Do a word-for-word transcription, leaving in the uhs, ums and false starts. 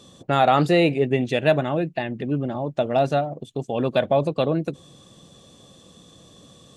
ना आराम से एक दिनचर्या बनाओ, एक टाइम टेबल बनाओ तगड़ा सा, उसको फॉलो कर पाओ तो करो, नहीं तो